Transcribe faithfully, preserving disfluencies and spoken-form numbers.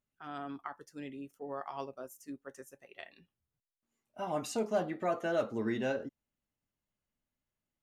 um, opportunity for all of us to participate in. Oh, I'm so glad you brought that up, Loretta.